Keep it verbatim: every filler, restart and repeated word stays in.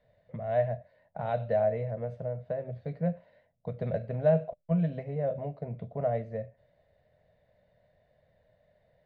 معاها، اعدي عليها مثلا، فاهم الفكره؟ كنت مقدم لها كل اللي هي ممكن تكون عايزاه.